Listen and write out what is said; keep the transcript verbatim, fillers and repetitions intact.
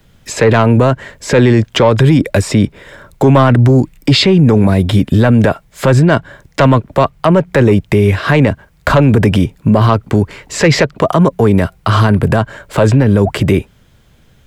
ꯁꯩꯔꯥꯡꯕ ꯁꯂꯤꯜ ꯆꯧꯙꯨꯔꯤ ꯑꯁꯤ ꯀꯨꯃꯥꯔꯕꯨ ꯏꯁꯩ ꯅꯣꯡꯃꯥꯏꯒꯤ ꯂꯝꯗ ꯐꯖꯅ ꯇꯝꯃꯛꯄ ꯑꯃꯠꯇ ꯂꯩꯇꯦ ꯍꯥꯏꯅ ꯈꯪꯕꯗꯒꯤ ꯃꯍꯥꯛꯄꯨ ꯁꯩꯁꯛꯄ ꯑꯃ ꯑꯣꯏꯅ ꯑꯍꯥꯟꯕꯗ ꯐꯖꯅ ꯂꯧꯈꯤꯗꯦ꯫